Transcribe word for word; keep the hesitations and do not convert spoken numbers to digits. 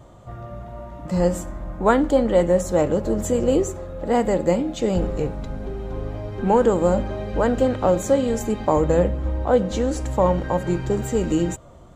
Thus, one can rather swallow tulsi leaves rather than chewing it. Moreover, one can also use the powdered or juiced form of the tulsi leaves